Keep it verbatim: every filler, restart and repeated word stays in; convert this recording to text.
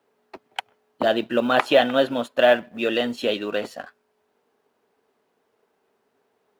La diplomacia no es mostrar violencia y dureza.